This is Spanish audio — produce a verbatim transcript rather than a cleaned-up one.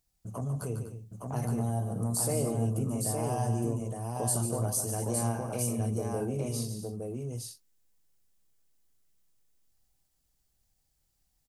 como que armar, no sé, un itinerario, cosas por hacer allá en donde vives.